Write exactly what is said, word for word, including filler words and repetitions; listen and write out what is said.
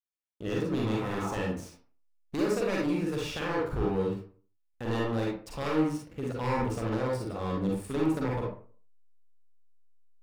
Yeah, it doesn't really make any sense. He also like uses a shower cord and then like ties his arm to someone else's arm and flings them off a